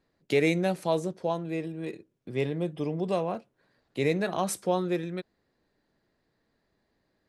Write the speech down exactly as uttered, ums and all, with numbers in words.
Gereğinden fazla puan verilme verilme durumu da var. Gereğinden az puan verilme